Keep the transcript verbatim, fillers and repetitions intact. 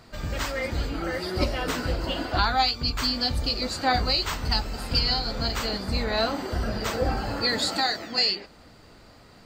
February twenty-first, two thousand fifteen. All right, Nikki, let's get your start weight. Tap the scale and let it go to zero. Your start weight.